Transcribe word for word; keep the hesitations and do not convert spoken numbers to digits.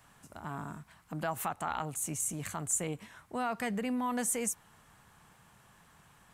uh, Abdel Fattah al-Sisi gaan sê, o, okay, drie maande, ses